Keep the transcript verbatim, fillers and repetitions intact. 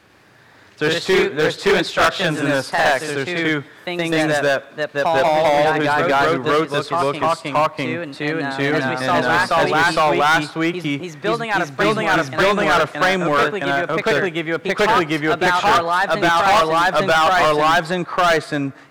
There's two, there's two instructions in this text. There's two things that, that, that Paul, Paul who's the guy who wrote this book, is talking to. And, and, uh, and as we saw, and last, as we saw last week, he's, he's building out a framework. And I'll quickly give you a picture about our lives in Christ.